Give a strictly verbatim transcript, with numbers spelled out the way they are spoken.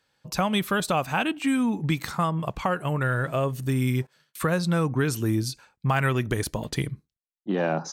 Tell me, first off, how did you become a part owner of the Fresno Grizzlies minor league baseball team? Yeah,